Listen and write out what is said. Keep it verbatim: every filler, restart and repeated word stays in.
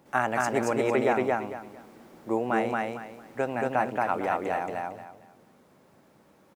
อ่านหนังสือพิมพ์วันนี้หรือยังรู้ไหมเรื่องนั้นกลายเป็นข่าวใหญ่แล้ว